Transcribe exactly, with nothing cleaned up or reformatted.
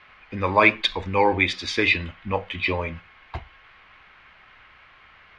in the light of Norway's decision not to join.